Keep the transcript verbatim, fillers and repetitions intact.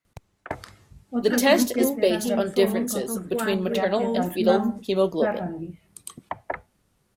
The test is based on differences between maternal and fetal hemoglobin.